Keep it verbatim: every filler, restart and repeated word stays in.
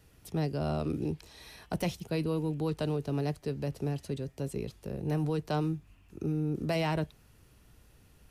meg a, a technikai dolgokból tanultam a legtöbbet, mert hogy ott azért nem voltam bejárat